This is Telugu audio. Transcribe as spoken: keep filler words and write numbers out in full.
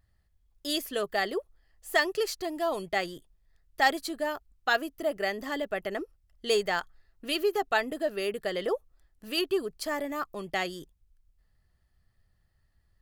ఈ శ్లోకాలు సంక్లిష్టంగా ఉంటాయి, తరచుగా పవిత్ర గ్రంథాల పఠనం లేదా వివిధ పండుగ వేడుకలలో వీటి ఉచ్ఛారణ ఉంటాయి.